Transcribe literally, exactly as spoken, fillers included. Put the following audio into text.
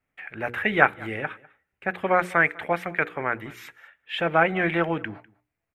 La Treillardière, quatre-vingt-cinq trois cent quatre-vingt-dix Chavagnes-les-Redoux